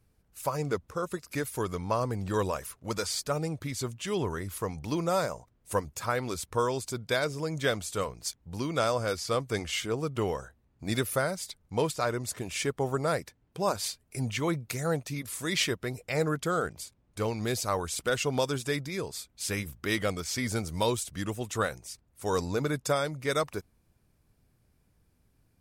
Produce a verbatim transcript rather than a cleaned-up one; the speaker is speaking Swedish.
Find the perfect gift for the mom in your life with a stunning piece of jewelry from Blue Nile. From timeless pearls to dazzling gemstones, Blue Nile has something she'll adore. Need it fast? Most items can ship overnight. Plus, enjoy guaranteed free shipping and returns. Don't miss our special Mother's Day deals. Save big on the season's most beautiful trends. For a limited time, get up to